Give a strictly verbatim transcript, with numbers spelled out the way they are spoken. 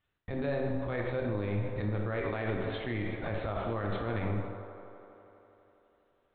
And then, quite suddenly, in the bright light of the street, I saw Florence running.